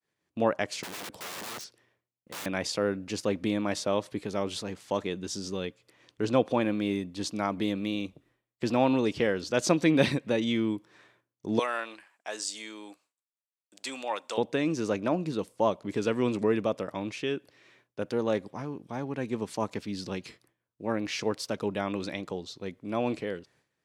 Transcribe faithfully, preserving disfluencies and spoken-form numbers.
more extra classes. And I started just like being myself because I was just like, fuck it. This is like, there's no point in me just not being me because no one really cares. That's something that, that you learn as you do more adult things is like, no one gives a fuck because everyone's worried about their own shit. That they're like, why, why would I give a fuck if he's like wearing shorts that go down to his ankles? Like, no one cares.